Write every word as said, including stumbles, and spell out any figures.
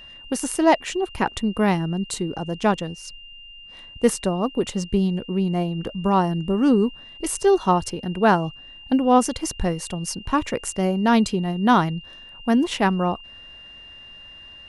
was the selection of Captain Graham and two other judges. This dog, which has been renamed Brian Boru, is still hearty and well, and was at his post on St Patrick's Day nineteen oh nine, when the Shamrock